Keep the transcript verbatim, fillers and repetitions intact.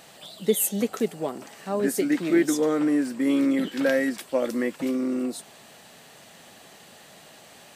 This liquid one, how is it used? This liquid one is being utilized for making